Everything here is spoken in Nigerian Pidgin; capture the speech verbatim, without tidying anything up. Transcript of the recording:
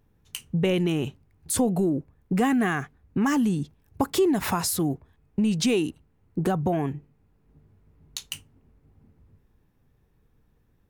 Benin, Togo, Ghana, Mali, Burkina Faso, Niger, Gabon.